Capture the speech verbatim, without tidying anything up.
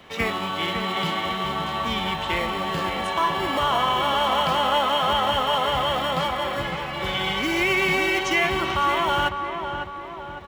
天地一片苍茫，一剑寒。